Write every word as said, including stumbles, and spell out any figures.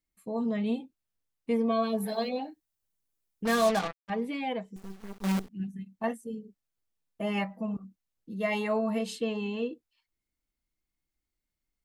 forno ali. Fiz uma lasanha. Não, não, caseira. Fiz uma lasanha caseira. É, com... E aí eu recheei.